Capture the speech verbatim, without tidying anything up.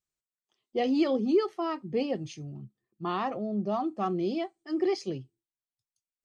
Hja hie al hiel faak bearen sjoen, mar oant dan ta nea in grizzly.